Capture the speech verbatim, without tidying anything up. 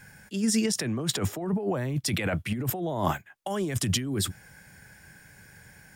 Easiest and most affordable way to get a beautiful lawn. All you have to do is